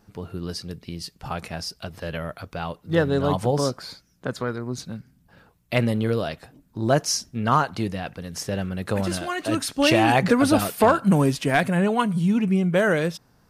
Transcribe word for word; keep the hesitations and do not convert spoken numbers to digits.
people who listen to these podcasts that are about yeah, the they novels. Like the books. That's why they're listening. And then you're like, let's not do that, but instead I'm going to go I on a I just wanted to explain. Jag there was a fart that. noise, Jack, and I didn't want you to be embarrassed.